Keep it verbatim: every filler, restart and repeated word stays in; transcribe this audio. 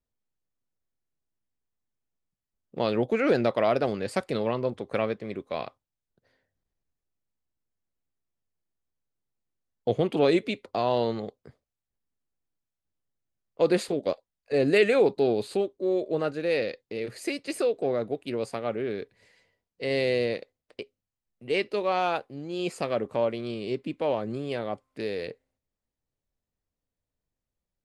まあ、ろくじゅうえんだからあれだもんね。さっきのオランダと比べてみるか。あ、本当だ。エーピー、あ、あの、あ、で、そうか。えーレ、レオと走行同じで、えー不整地走行がごキロ下がる、えーえレートがに下がる代わりに エーピー パワーに上がって、